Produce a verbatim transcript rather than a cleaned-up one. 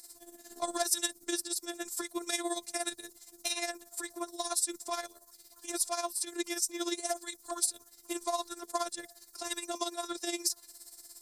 a resident businessman and frequent mayoral candidate and frequent lawsuit filer. He has filed suit against nearly every person involved in the project, claiming, among other things,